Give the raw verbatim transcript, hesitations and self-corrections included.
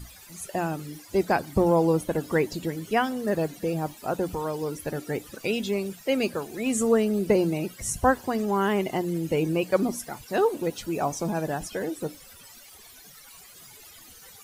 Um, they've got Barolos that are great to drink young, that have, they have other Barolos that are great for aging. They make a Riesling, they make sparkling wine, and they make a Moscato, which we also have at Esther's.